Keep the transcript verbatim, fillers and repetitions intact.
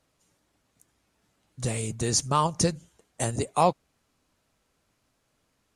They dismounted and the